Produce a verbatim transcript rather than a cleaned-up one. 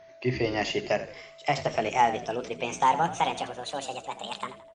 Kifényesített. És este felé elvitt a lutri pénztárba, szerencsehozó sorsjegyet vett értem.